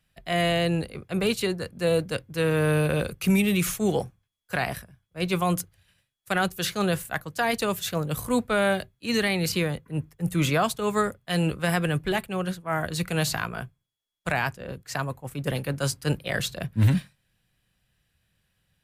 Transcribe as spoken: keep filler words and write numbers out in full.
En een beetje de, de, de, de community feel krijgen. Weet je, want vanuit verschillende faculteiten, verschillende groepen, iedereen is hier enthousiast over. En we hebben een plek nodig waar ze kunnen samen praten, samen koffie drinken. Dat is ten eerste. Mm-hmm.